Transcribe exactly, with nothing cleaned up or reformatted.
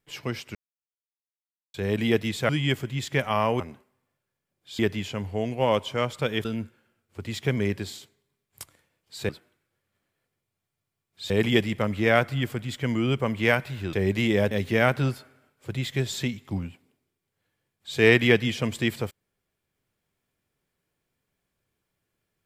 trøste. Salige er de samtidige, for de skal arve. Salige er de, som hungrer og tørster efter den, for de skal mættes. Salige er de barmhjertige, for de skal møde barmhjertighed. Salige er af hjertet, for de skal se Gud. Salige er de, som stifter